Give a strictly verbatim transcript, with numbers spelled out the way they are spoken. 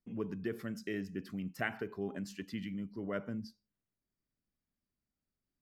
what the difference is between tactical and strategic nuclear weapons?